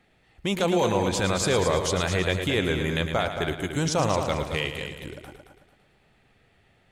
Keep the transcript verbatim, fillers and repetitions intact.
minkä luonnollisena seurauksena heidän kielellinen päättelykykynsä on alkanut heikentyä.